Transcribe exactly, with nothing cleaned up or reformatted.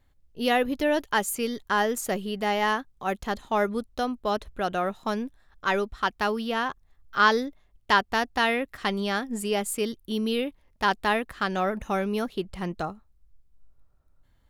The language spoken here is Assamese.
ইয়াৰ ভিতৰত আছিল আল শহিদায়া অৰ্থাৎ সৰ্বোত্তম পথ প্ৰদৰ্শন আৰু ফাটাওয়া আল টাটাটাৰখানীয়া যি আছিল ইমিৰ টাটাৰখানৰ ধৰ্মীয় সিদ্ধান্ত।